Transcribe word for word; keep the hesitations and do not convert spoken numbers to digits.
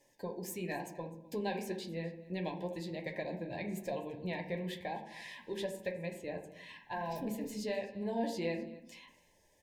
ako u syna, aspoň tu na Vysočine nemám pocit, že nejaká karanténa existuje, alebo nejaké rúška, už asi tak mesiac. A myslím si, že mnoho žien